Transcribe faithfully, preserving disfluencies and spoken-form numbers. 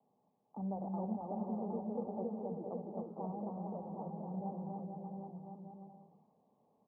Andere Augen lassen Berichte direkt über die Opferzahlen und Opferzahlen.